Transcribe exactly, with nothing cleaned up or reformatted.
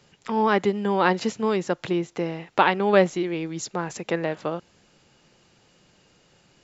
Oh, I didn't know. I just know it's a place there. But I know where is it already, Wisma second level.